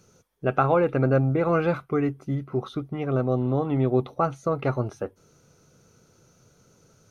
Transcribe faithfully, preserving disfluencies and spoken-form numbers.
La parole est à Madame Bérengère Poletti, pour soutenir l'amendement numéro trois cent quarante-sept.